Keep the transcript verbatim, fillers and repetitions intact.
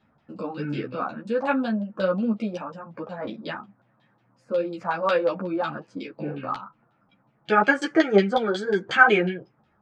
成功的阶段了，就是他们的目的好像不太一样，所以才会有不一样的结果吧。嗯、对啊，但是更严重的是，他连